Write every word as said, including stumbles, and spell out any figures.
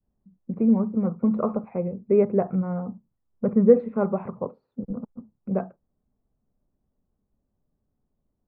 بتيجي مواسم ما بتكونش الطف حاجه ديت، لا ما ما تنزلش فيها البحر خالص. لا.